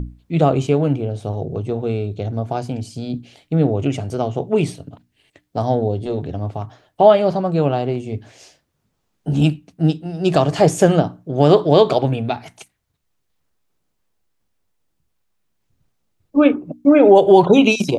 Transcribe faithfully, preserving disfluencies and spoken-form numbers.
遇到一些问题的时候，我就会给他们发信息，因为我就想知道说为什么，然后我就给他们发，发完以后他们给我来了一句：“你你你搞得太深了，我都我都搞不明白。”因为因为我我可以理解。